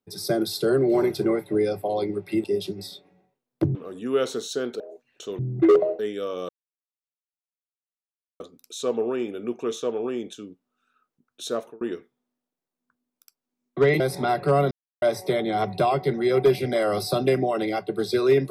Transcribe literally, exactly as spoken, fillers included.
to send a stern warning to North Korea following repeat occasions. U S has sent to a uh, submarine, a nuclear submarine, to South Korea. President Macron and President Daniel have docked in Rio de Janeiro Sunday morning after Brazilian